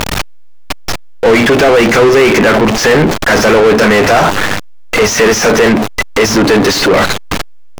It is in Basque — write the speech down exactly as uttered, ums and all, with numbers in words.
ohituta baikaude irakurtzen katalogoetan eta zer esaten ez duten testuak.